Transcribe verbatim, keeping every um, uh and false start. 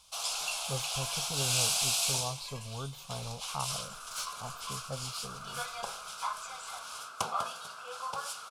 Of particular note is the loss of word final I after heavy syllables.